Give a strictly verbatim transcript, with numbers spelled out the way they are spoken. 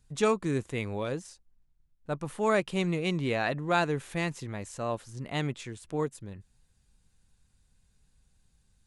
The joke of the thing was that before I came to India, I'd rather fancied myself as an amateur sportsman.